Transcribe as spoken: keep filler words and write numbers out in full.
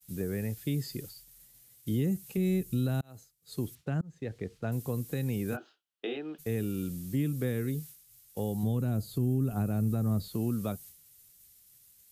de beneficios. Y es que las sustancias que están contenidas en el bilberry o mora azul, arándano azul,